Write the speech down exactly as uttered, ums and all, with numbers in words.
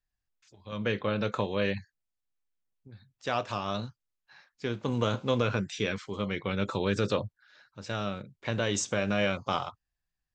符合美国人的口味，加糖就弄得弄得很甜，符合美国人的口味，这种好像 Panda is Bad 那样吧。